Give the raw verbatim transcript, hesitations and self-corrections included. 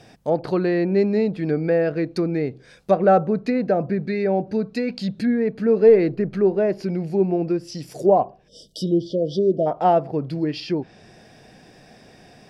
Entre les nénés d'une mère étonnée par la beauté d'un bébé empoté qui pue et pleurait et déplorait ce nouveau monde si froid qui le changeait d'un havre doux et chaud.